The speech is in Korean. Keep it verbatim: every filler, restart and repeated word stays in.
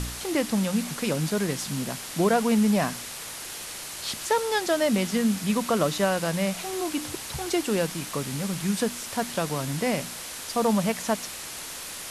푸틴 대통령이 국회 연설을 했습니다. 뭐라고 했느냐? 십삼 년 전에 맺은 미국과 러시아 간의 핵무기 통제 조약이 있거든요. 뉴스타트라고 하는데 서로 뭐 핵사